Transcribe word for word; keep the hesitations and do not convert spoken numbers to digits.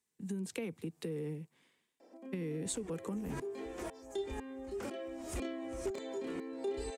videnskabeligt øh, øh, supert grundlag.